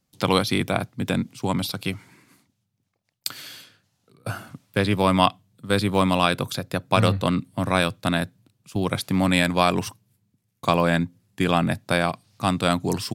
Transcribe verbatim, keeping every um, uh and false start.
keskusteluja siitä, että miten Suomessakin vesivoima, vesivoimalaitokset ja padot on, on rajoittaneet suuresti monien vaelluskalojen tilannetta ja kantoja on kuollut